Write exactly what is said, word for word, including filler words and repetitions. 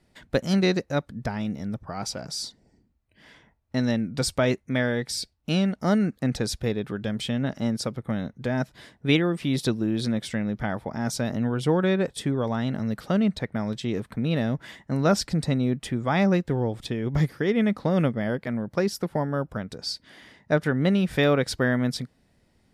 but ended up dying in the process. And then, despite Merrick's and unanticipated redemption and subsequent death, Vader refused to lose an extremely powerful asset and resorted to relying on the cloning technology of Kamino, and thus continued to violate the rule of two by creating a clone of Merrick and replace the former apprentice. After many failed experiments,